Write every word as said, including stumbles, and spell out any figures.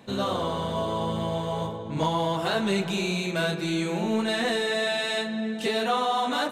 ما همگی مدیون کرامت